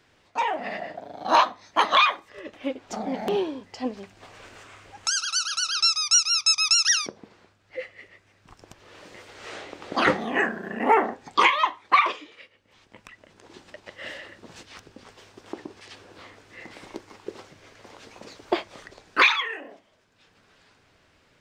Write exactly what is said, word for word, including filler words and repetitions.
찬이.